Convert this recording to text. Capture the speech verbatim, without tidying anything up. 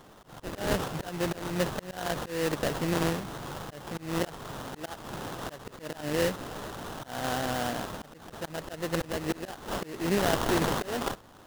terus ambil dah lima setengah ke dekat sini, sini lah gelap satu serang je. Haa, tapi keselamatan dia kena belajar juga. Ini lah apa yang kita